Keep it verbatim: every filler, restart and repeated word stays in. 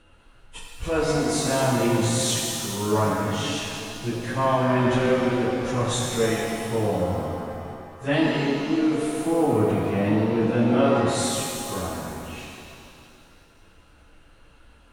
Pleasant-sounding scrunch, the car went over the prostrate form. Then it moved forward again with another scrunch.